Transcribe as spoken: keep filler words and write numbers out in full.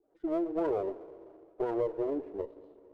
to a world for revolutionists.